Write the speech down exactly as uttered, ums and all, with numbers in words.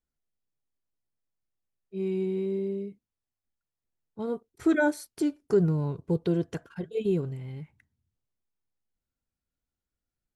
へえ。あの、プラスチックのボトルって軽いよね。